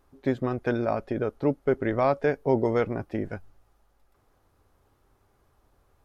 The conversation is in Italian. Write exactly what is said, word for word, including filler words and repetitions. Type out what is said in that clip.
tutti smantellati da truppe private o governative.